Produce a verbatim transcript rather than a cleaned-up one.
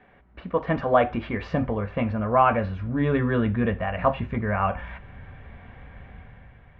people tend to like to hear simpler things, and the Ragas is really, really good at that. It helps you figure out